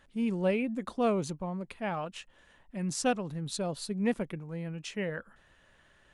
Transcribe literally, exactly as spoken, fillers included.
He laid the clothes upon the couch and settled himself significantly in a chair.